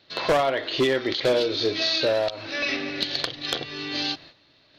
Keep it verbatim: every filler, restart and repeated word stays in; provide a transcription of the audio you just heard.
product here because it's uh,